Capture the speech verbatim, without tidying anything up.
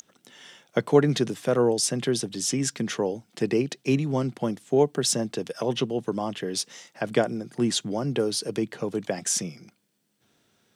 According to the Federal Centers of Disease Control, to date, eighty-one point four percent of eligible Vermonters have gotten at least one dose of a COVID vaccine.